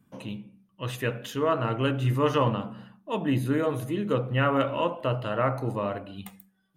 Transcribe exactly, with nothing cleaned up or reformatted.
oświadczyła nagle dziwożona, oblizując zwilgotniałe od tataraku wargi.